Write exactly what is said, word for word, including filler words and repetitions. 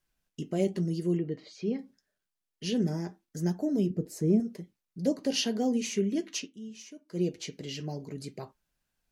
И поэтому его любят все – жена, знакомые и пациенты. Доктор шагал еще легче и еще крепче прижимал к груди Пако.